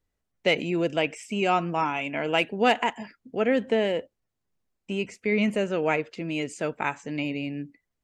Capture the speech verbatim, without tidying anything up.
that you would like see online, or like what what are the the experience as a wife to me is so fascinating.